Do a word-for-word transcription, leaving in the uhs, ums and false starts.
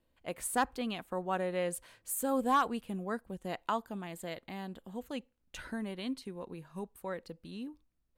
accepting it for what it is so that we can work with it, alchemize it, and hopefully turn it into what we hope for it to be.